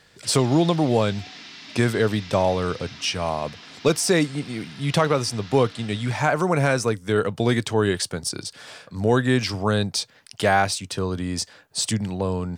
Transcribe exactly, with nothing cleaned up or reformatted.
So rule number one, give every dollar a job. Let's say you, you, you talk about this in the book. You know, you ha- everyone has like their obligatory expenses: mortgage, rent, gas, utilities, student loan.